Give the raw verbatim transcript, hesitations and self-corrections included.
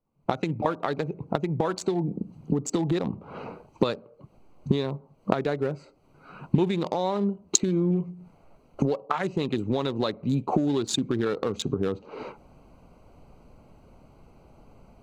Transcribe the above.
I think Bart. I, I think Bart still would still get him, but you know, I digress. Moving on to what I think is one of like the coolest superhero or superheroes.